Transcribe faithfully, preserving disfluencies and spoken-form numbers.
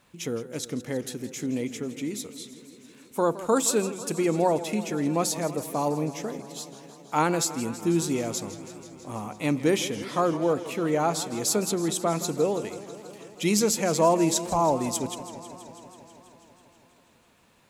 teacher as compared to the true nature of Jesus. For a person to be a moral teacher, he must have the following traits: honesty, enthusiasm, uh, ambition, hard work, curiosity, a sense of responsibility. Jesus has all these qualities which